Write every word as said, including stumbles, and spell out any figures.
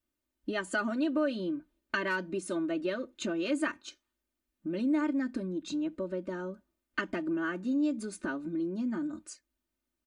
Ja sa ho nebojím a rád by som vedel, čo je zač. Mlynár na to nič nepovedal a tak mládenec zostal v mlyne na noc.